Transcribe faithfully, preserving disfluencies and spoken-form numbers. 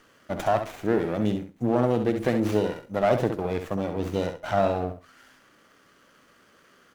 talk through. I mean, one of the big things that, that I took away from it was that how